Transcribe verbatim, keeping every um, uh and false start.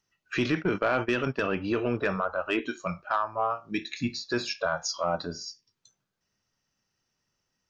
Philippe war während der Regierung der Margarete von Parma Mitglied des Staatsrates.